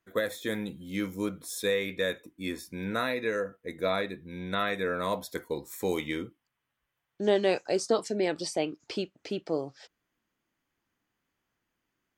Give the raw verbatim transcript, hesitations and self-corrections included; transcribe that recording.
question, you would say that is neither a guide, neither an obstacle for you? No, no, it's not for me. I'm just saying pe- people.